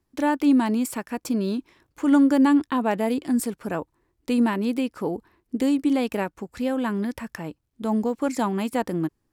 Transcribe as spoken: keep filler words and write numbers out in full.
द्रा दैमानि साखाथिनि फुलुंगोनां आबादारि ओनसोलफोराव दैमानि दैखौ दै बिलाइग्रा फुख्रियाव लांनो थाखाय दंगफोर जावनाय जादोंमोन।